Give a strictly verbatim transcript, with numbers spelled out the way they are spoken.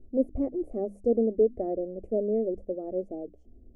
Miss Patten's house stood in a big garden which ran nearly to the water's edge.